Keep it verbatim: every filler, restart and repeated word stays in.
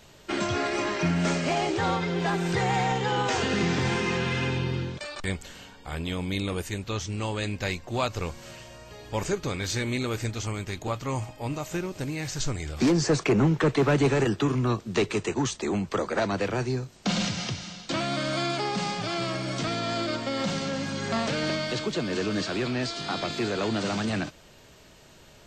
En Onda Cero. Año mil novecientos noventa y cuatro. Por cierto, en ese mil novecientos noventa y cuatro, Onda Cero tenía este sonido. ¿Piensas que nunca te va a llegar el turno de que te guste un programa de radio? Escúchame de lunes a viernes a partir de la una de la mañana.